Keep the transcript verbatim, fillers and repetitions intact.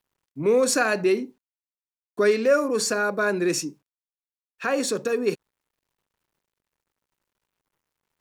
Musa dey koye lewru Saban resi hay so tawi